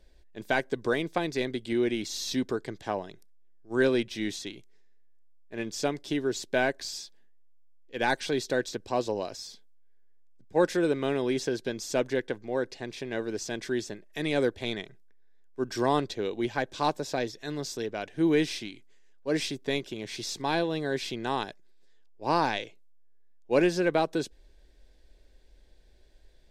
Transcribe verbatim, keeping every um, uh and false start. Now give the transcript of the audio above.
In fact, the brain finds ambiguity super compelling, really juicy. And in some key respects, it actually starts to puzzle us. The portrait of the Mona Lisa has been subject of more attention over the centuries than any other painting. We're drawn to it. We hypothesize endlessly about who is she? What is she thinking? Is she smiling or is she not? Why? What is it about this